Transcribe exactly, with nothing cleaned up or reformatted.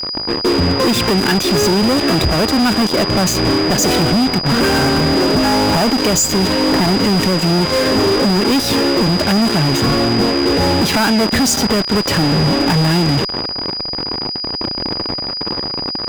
Ich bin Antje Seele und heute mache ich etwas, das ich noch nie gemacht habe. Beide Gäste, kein Interview, nur ich und eine Reise. Ich war an der Küste der Bretagne, alleine.